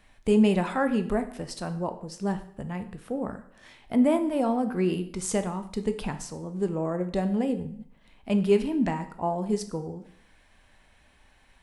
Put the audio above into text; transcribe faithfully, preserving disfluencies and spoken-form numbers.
They made a hearty breakfast on what was left the night before, and then they all agreed to set off to the castle of the Lord of Dunlavin, and give him back all his gold.